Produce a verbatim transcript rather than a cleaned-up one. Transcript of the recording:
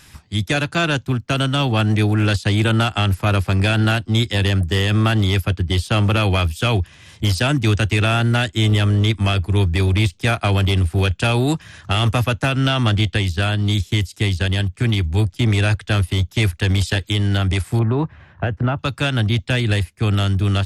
Hikarakara tolo-tanana ho an'ireo olona sahirana any farafangana ny R M D M ny efatra desambra ho avy zao. Izany dia ho tanterahana eny amin'ny Magro Beoririka ao andrenivohitra ao, ampahafantarina mandritra izany hetsika izany ihany koa ny boky mirakitra amin'ny fehi-kevitra misa enina amby folo atinapaka nandritra ilay fotoana andona